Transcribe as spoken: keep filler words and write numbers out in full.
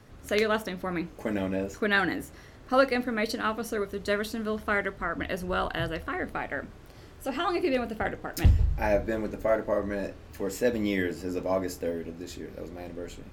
Say your last name for me. Quinones. Quinones. Public Information Officer with the Jeffersonville Fire Department, as well as a firefighter. So how long have you been with the fire department? I have been with the fire department for seven years as of August third of this year. That was my anniversary.